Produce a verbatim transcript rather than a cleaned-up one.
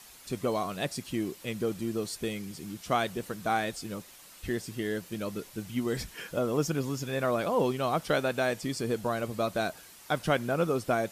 to go out and execute and go do those things, and you've tried different diets, you know, curious to hear if, you know, the, the viewers, uh, the listeners listening in are like, oh, you know, I've tried that diet too, so hit Brian up about that. I've tried none of those diets